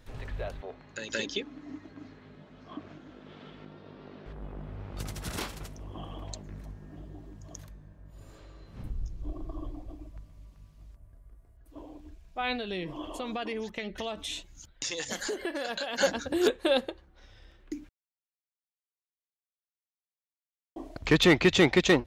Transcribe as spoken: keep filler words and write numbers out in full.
Successful. Thank, Thank you. Finally, somebody who can clutch. Kitchen, kitchen, kitchen.